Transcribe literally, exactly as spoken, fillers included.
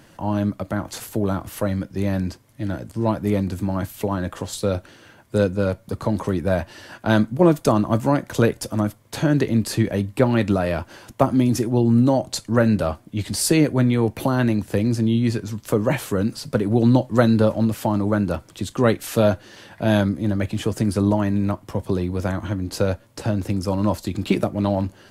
I'm about to fall out of frame at the end, you know, right at the end of my flying across the the the, the concrete there. Um, what I've done, I've right-clicked and I've turned it into a guide layer. That means it will not render. You can see it when you're planning things and you use it for reference, but it will not render on the final render, which is great for um, you know, making sure things are lining up properly without having to turn things on and off. So you can keep that one on